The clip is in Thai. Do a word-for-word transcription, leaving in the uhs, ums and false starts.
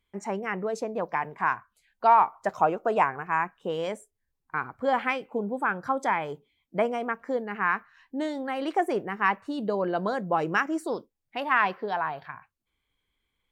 ใช้งานด้วยเช่นเดียวกันค่ะก็จะขอยกตัวอย่างนะคะเคสเพื่อให้คุณผู้ฟังเข้าใจได้ง่ายมากขึ้นนะคะหนึ่งในลิขสิทธิ์นะคะที่โดนละเมิดบ่อยมากที่สุดให้ทายคืออะไรค่ะ